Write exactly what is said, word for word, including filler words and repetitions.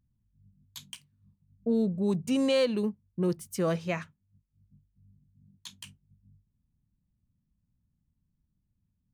Ugwu dị n'elu n'etiti ọhịa.